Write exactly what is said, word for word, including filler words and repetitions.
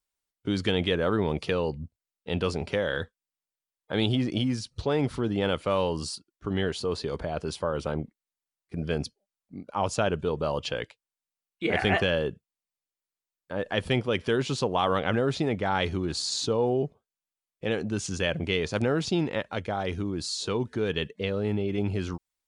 who's going to get everyone killed and doesn't care. I mean, he's he's playing for the N F L's premier sociopath, as far as I'm convinced, outside of Bill Belichick. Yeah, I think I, that I, I think like there's just a lot wrong. I've never seen a guy who is so, and this is Adam Gase, I've never seen a guy who is so good at alienating his